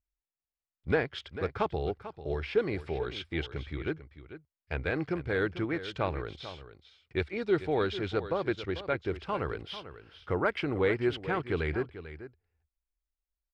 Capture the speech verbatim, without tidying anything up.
Next, the couple or shimmy force is computed and then compared to its tolerance. If either force is above its respective tolerance, correction weight is calculated